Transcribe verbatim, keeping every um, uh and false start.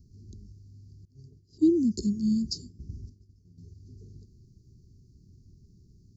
фильмы комедии